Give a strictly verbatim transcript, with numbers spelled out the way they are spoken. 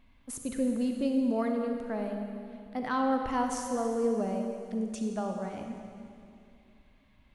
As between weeping, mourning, and praying, an hour passed slowly away, and the tea bell rang.